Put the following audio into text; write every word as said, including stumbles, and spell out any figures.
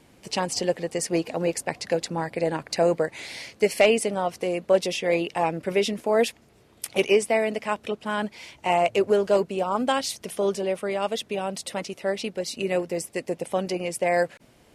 the chance to look at it this week, and we expect to go to market in October. The phasing of the budgetary um, provision for it, it is there in the capital plan. Uh, it will go beyond that, the full delivery of it, beyond twenty thirty, but, you know, there's the, the, the funding is there